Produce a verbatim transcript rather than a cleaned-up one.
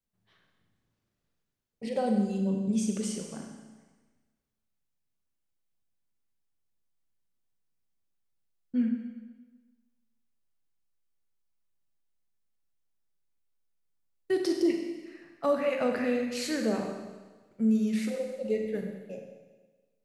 不知道你有你喜不喜欢？嗯，对对对，OK OK，是的，你说的特别准确。